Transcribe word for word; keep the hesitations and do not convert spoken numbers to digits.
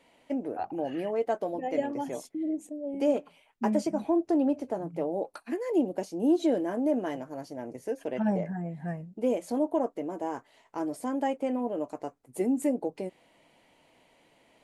全部もう見終えたと思ってるんですよ。羨ましいですね。で、私がうん本当に見てたのっておかなり昔、二十何年前の話なんです、それっはいて。はいはい。で、その頃ってまだあの三大テノールの方って全然ご健